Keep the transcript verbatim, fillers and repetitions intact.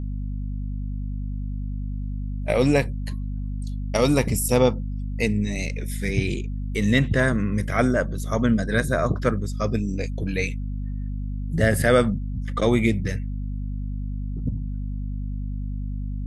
اقول لك اقول لك السبب ان في ان انت متعلق باصحاب المدرسة اكتر باصحاب الكلية. ده سبب قوي جدا.